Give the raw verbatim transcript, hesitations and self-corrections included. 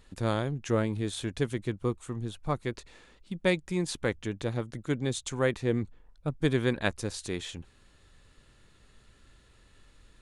Time, drawing his certificate book from his pocket, he begged the inspector to have the goodness to write him a bit of an attestation.